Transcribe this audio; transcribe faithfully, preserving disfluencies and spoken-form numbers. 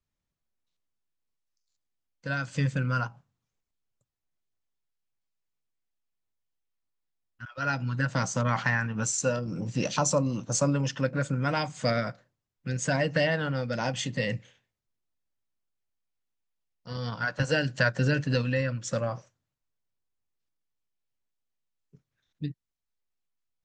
تلعب فين في الملعب؟ انا بلعب مدافع صراحة يعني، بس آه، في حصل حصل لي مشكلة كده في الملعب، فمن ساعتها يعني انا ما بلعبش تاني. اه، اعتزلت اعتزلت دوليا بصراحة.